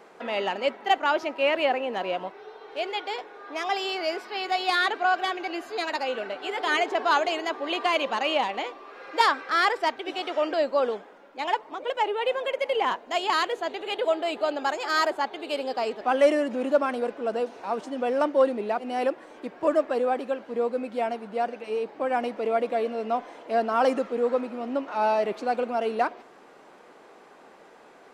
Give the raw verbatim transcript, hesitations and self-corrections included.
മേളിലാണ് എത്ര പ്രാവശ്യം കയറി ഇറങ്ങിയെന്നറിയാമോ? എന്നിട്ട് ഞങ്ങൾ ഈ രജിസ്റ്റർ ചെയ്ത ഈ ആറ് പ്രോഗ്രാമിന്റെ ലിസ്റ്റ് ഞങ്ങളുടെ കയ്യിലുണ്ട്. ഇത് കാണിച്ചപ്പോൾ അവിടെ ഇരുന്ന പുള്ളിക്കാരി പറയുകയാണ്, ഇതാ ആറ് സർട്ടിഫിക്കറ്റ് കൊണ്ടുപോയിക്കോളൂ, ഞങ്ങളെ മക്കള് പരിപാടി പങ്കെടുത്തിട്ടില്ല, ഈ ആറ് സർട്ടിഫിക്കറ്റ് കൊണ്ടുപോയിക്കോ എന്ന് പറഞ്ഞ് ആറ് സർട്ടിഫിക്കറ്റ് ഇങ്ങ് കയ്യിൽ. വളരെ ഒരു ദുരിതമാണ് ഇവർക്കുള്ളത്. ആവശ്യത്തിന് വെള്ളം പോലും ഇല്ല. എന്നാലും ഇപ്പോഴും പരിപാടികൾ പുരോഗമിക്കുകയാണ്. വിദ്യാർത്ഥികൾ എപ്പോഴാണ് ഈ പരിപാടി കഴിയുന്നതെന്നോ നാളെ ഇത് പുരോഗമിക്കുമെന്നും രക്ഷിതാക്കൾക്കും അറിയില്ല.